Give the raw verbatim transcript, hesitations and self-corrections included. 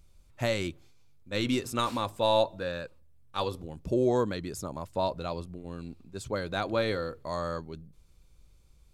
hey, maybe it's not my fault that I was born poor. Maybe it's not my fault that I was born this way or that way, or, or with